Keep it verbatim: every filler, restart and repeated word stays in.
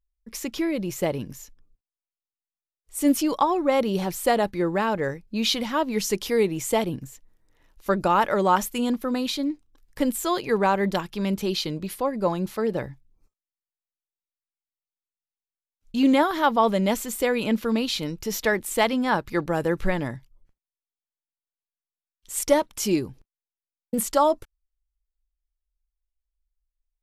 Security settings. Since you already have set up your router, you should have your security settings. Forgot or lost the information? Consult your router documentation before going further. You now have all the necessary information to start setting up your Brother printer. Step two. Install